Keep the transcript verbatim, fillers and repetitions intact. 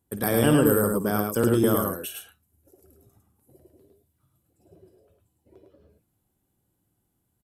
a diameter of about thirty yards.